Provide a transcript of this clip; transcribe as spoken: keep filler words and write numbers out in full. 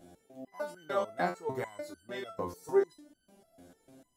As we know, natural gas is made up of three